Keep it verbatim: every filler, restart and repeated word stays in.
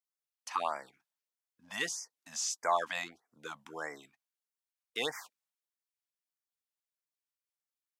time. This is starving the brain. If